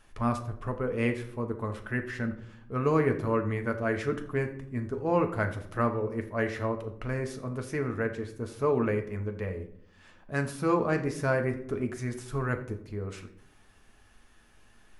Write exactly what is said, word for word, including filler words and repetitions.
past the proper age for the conscription, a lawyer told me that I should get into all kinds of trouble if I showed a place on the civil register so late in the day. And so I decided to exist surreptitiously.